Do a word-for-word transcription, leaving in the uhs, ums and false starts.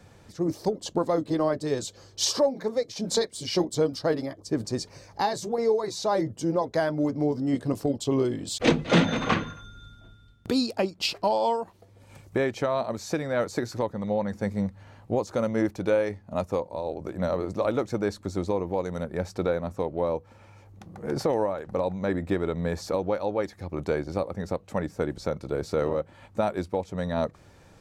through thought-provoking ideas, strong conviction tips and short-term trading activities. As we always say, do not gamble with more than you can afford to lose. B H R. B H R, I was sitting there at six o'clock in the morning thinking, what's going to move today? And I thought, oh, you know, I, was, I looked at this because there was a lot of volume in it yesterday, and I thought, well, it's all right, but I'll maybe give it a miss. I'll wait, I'll wait a couple of days. It's up, I think it's up twenty, thirty percent today, so uh, that is bottoming out.